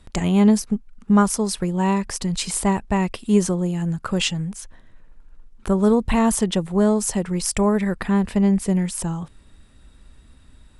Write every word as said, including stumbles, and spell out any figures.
Diana's muscles relaxed and she sat back easily on the cushions. The little passage of Will's had restored her confidence in herself.